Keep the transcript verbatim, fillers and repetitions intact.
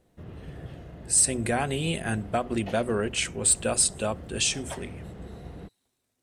Singani and bubbly beverage was thus dubbed a shoofly.